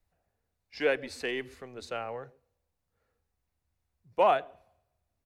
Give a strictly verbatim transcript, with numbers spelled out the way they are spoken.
should I be saved from this hour? But